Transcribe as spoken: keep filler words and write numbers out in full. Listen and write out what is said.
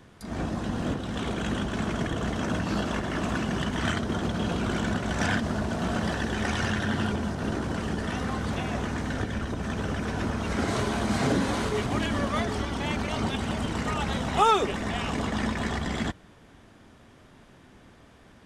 Move!